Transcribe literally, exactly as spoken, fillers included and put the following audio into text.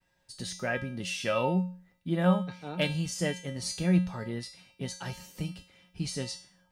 describing the show, you know, uh-huh. and he says, and the scary part is, is I think he says,